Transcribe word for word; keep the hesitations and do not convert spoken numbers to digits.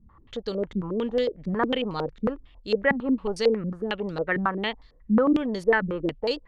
தொன்னூற்றி மூன்று ஜனவரி மார்ச்சில் இப்ராஹிம் ஹுசைன் மிர்சாவின் மகளான நூருன் நிசா பேகத்தை